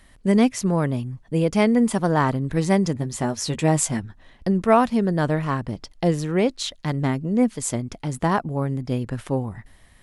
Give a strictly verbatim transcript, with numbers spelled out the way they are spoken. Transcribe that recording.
The next morning, the attendants of Aladdin presented themselves to dress him, and brought him another habit, as rich and magnificent as that worn the day before.